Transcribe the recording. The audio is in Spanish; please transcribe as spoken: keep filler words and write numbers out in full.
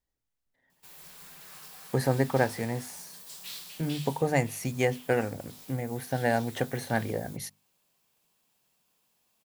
Pues son decoraciones un poco sencillas, pero me gustan, le dan mucha personalidad a mis